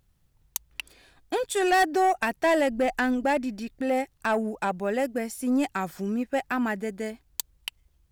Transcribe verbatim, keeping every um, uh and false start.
Ŋutsu la do atalegbe aŋgbaɖiɖi kple awu abɔlegbe si nye avumi ƒe amadede.